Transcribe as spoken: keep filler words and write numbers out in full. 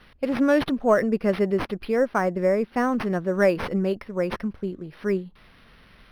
It is most important because it is to purify the very fountain of the race and make the race completely free.